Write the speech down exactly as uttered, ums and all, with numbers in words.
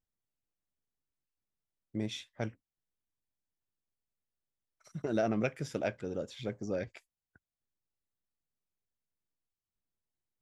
ماشي حلو. لا انا مركز في الاكل دلوقتي، مش مركز معاك.